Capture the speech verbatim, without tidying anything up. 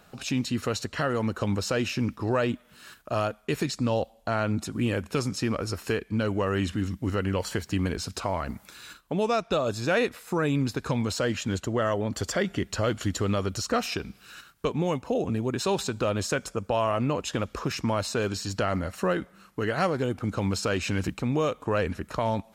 opportunity for us to carry on the conversation, great. Uh, if it's not, and you know, it doesn't seem like there's a fit, no worries. We've we've only lost fifteen minutes of time. And what that does is, A, it frames the conversation as to where I want to take it, to hopefully to another discussion. But more importantly, what it's also done is said to the buyer, I'm not just going to push my services down their throat. We're going to have an open conversation. If it can work, great. And if it can't,